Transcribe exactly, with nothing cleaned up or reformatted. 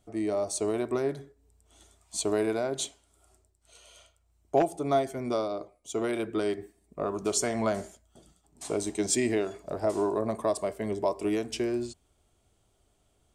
The uh, serrated blade, serrated edge. Both the knife and the serrated blade are the same length. So as you can see here, I have a run across my fingers about three inches.